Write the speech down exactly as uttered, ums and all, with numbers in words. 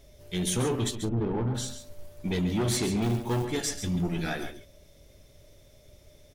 En solo cuestión de horas vendió cien mil copias en Bulgaria.